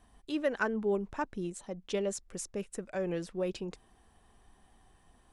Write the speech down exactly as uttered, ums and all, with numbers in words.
Even unborn puppies had jealous prospective owners waiting to